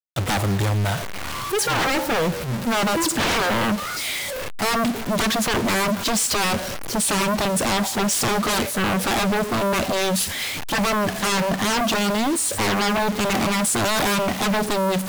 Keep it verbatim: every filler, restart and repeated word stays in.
above and beyond that. That's very helpful. Well, that's powerful. Um, Doctor Fatwell, just to, to sign things off, we're so grateful for everything that you've given um, our journeys uh, while we've been at N S A and everything you've